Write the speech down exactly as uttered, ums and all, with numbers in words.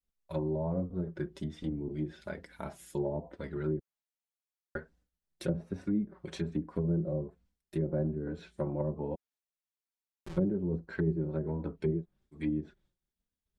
a lot of like the D C movies like have flopped like really hard. Justice League, which is the equivalent of the Avengers from Marvel. Avengers was crazy. It was like one of the biggest movies